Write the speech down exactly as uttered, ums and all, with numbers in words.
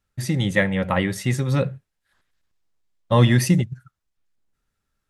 游戏你讲你有打游戏是不是？哦，游戏你